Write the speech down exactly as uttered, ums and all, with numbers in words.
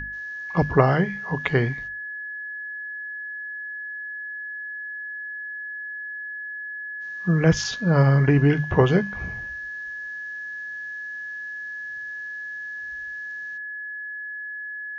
Apply. OK. Let's uh, rebuild project.